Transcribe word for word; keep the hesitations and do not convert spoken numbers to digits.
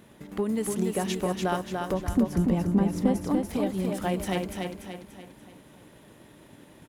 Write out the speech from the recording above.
Bundesligasportler, Boxen zum Bergmannsfest und Ferienfreizeit.